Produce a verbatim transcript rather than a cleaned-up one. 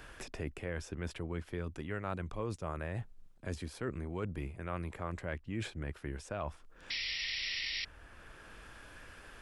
To take care, said Mister Wickfield, that you're not imposed on, eh? As you certainly would be, and on any contract you should make for yourself.